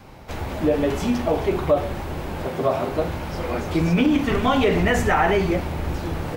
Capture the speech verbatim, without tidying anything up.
لما تزيد او تكبر خدت بقى حضرتك كميه الميه اللي نازله عليا